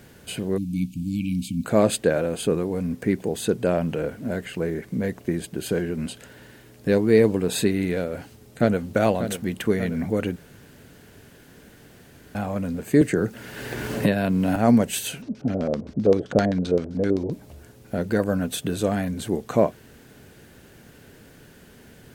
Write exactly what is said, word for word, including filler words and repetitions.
So we'll be providing some cost data so that when people sit down to actually make these decisions, they'll be able to see a kind of balance kind of, between kind of. what it now and in the future, and how much uh, those kinds of new uh, governance designs will cost.